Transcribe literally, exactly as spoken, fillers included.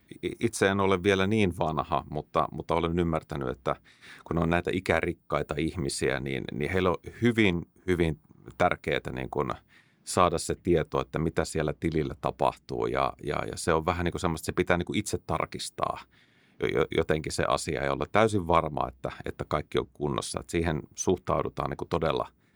Itse en ole vielä niin vanha, mutta, mutta olen ymmärtänyt, että kun on näitä ikärikkaita ihmisiä, niin, niin heillä on hyvin, hyvin tärkeää niin kuin saada se tieto, että mitä siellä tilillä tapahtuu. Ja, ja, ja se on vähän niin kuin semmoista, se pitää niin kuin itse tarkistaa jotenkin se asia ja olla täysin varma, että, että kaikki on kunnossa. Että siihen suhtaudutaan niin kuin todella